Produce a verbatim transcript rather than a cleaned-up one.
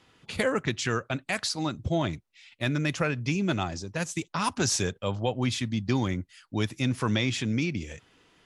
caricature an excellent point, and then they try to demonize it. That's the opposite of what we should be doing with information media.